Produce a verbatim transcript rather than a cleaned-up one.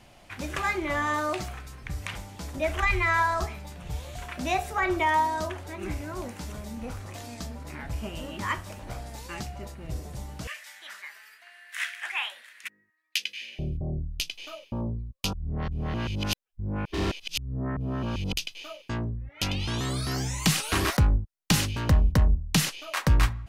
This one, no. This one, no. This one, no. I don't know which one. This one. Okay. Octopus. Octopus.